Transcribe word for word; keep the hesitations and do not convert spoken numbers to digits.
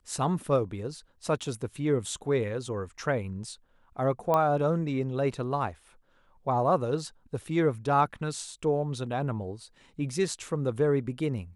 Some phobias, such as the fear of squares or of trains, are acquired only in later life, while others, the fear of darkness, storms, and animals, exist from the very beginning.